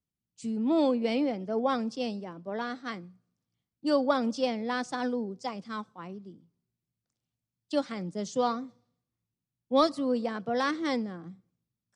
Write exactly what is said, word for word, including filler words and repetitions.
举目远远地望见亚伯拉罕，又望见拉撒路在他怀里，就喊着说：我主亚伯拉罕啊，